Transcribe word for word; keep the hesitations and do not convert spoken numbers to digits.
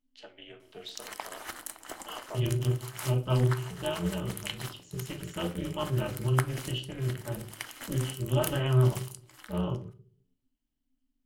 Geçen bir yirmi dört saat falan. yirmi dört saat daha uykusuz devam edemem. Yani sekiz saat uyumam lazım. Onu netleştiriyorum. Yani uykusuzluğa dayanamam. Tamam mı?